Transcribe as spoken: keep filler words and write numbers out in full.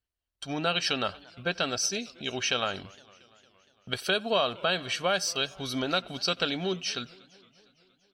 תמונה ראשונה, בית הנשיא, ירושלים. בפברואר אלפיים שבע עשרה הוזמנה קבוצת הלימוד של